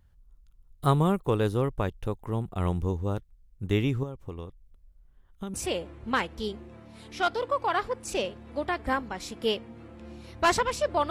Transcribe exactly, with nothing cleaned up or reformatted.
আমাৰ কলেজৰ পাঠ্যক্ৰম আৰম্ভ হোৱাত দেৰি হোৱাৰ ফলত মাইকিং সতর্ক করা হচ্ছে গোটা গ্রামবাসীকে। পাশাপাশি বন